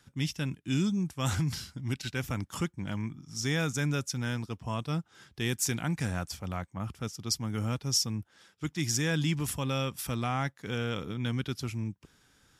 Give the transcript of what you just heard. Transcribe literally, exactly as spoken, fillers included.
mich dann irgendwann mit Stefan Krücken, einem sehr sensationellen Reporter, der jetzt den Ankerherz Verlag macht, falls du das mal gehört hast, so ein wirklich sehr liebevoller Verlag äh, in der Mitte zwischen